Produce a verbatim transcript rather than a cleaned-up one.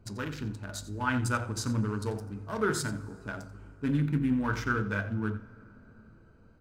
isolation test lines up with some of the results of the other central test, then you can be more assured that you were